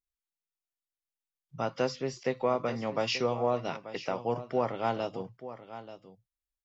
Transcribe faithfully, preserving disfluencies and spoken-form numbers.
Bataz bestekoa baino baxuagoa da, eta gorpu argala du.